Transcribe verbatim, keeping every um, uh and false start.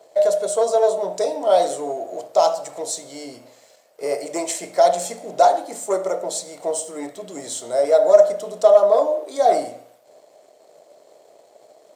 que as pessoas elas não têm mais o, o tato de conseguir é, identificar a dificuldade que foi para conseguir construir tudo isso, né? E agora que tudo está na mão, e aí?